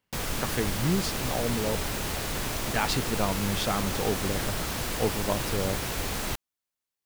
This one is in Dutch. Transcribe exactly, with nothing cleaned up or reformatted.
Café Niels in Almelo. Daar zitten we dan samen te overleggen over wat uh,